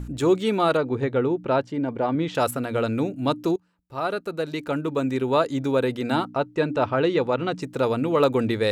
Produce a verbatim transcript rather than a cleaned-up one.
ಜೋಗೀಮಾರಾ ಗುಹೆಗಳು ಪ್ರಾಚೀನ ಬ್ರಾಹ್ಮಿ ಶಾಸನಗಳನ್ನು ಮತ್ತು ಭಾರತದಲ್ಲಿ ಕಂಡುಬಂದಿರುವ ಇದುವರೆಗಿನ ಅತ್ಯಂತ ಹಳೆಯ ವರ್ಣಚಿತ್ರವನ್ನು ಒಳಗೊಂಡಿವೆ.